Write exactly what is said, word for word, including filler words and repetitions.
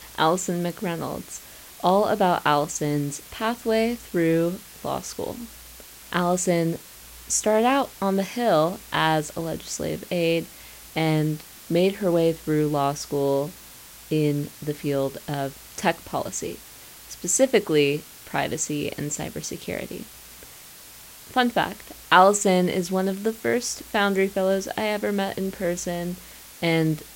Allison McReynolds, all about Allison's pathway through law school. Allison started out on the Hill as a legislative aide and made her way through law school in the field of tech policy, specifically privacy and cybersecurity. Fun fact, Allison is one of the first Foundry Fellows I ever met in person, and